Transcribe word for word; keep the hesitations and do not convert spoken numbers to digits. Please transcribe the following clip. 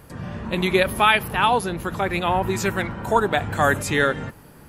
And you get five thousand for collecting all these different quarterback cards here.